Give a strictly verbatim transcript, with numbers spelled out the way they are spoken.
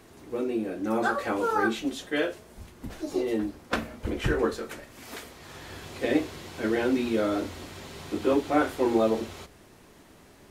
run the uh, nozzle calibration script and make sure it works okay. Okay, I ran the, uh, the build platform level